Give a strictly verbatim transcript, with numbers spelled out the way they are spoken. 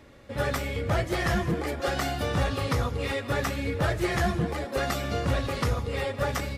बली बजरंग बली, बलियों के बली बजरंग बली, बलियों के बली।